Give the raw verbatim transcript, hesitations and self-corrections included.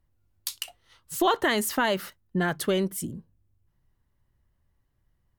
four times five na twenty.